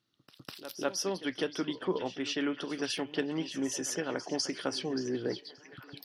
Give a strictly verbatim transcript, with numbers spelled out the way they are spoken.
L'absence de catholicos empêchait l'autorisation canonique nécessaire à la consécration des évêques.